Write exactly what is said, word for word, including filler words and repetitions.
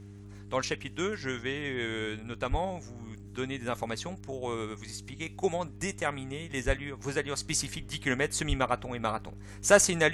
Dans le chapitre deux, je vais euh, notamment vous donner des informations pour euh, vous expliquer comment déterminer les allures, vos allures spécifiques dix kilomètres, semi-marathon et marathon. Ça, c'est une allure